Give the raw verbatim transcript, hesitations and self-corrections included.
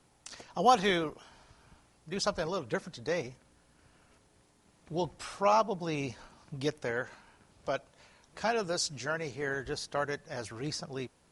I want to do something a little different today. We'll probably get there, but kind of this journey here just started as recently